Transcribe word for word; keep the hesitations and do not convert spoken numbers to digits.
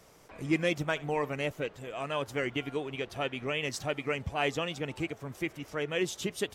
You need to make more of an effort. I know it's very difficult when you got Toby Green. As Toby Green plays on, he's going to kick it from fifty-three metres, chips it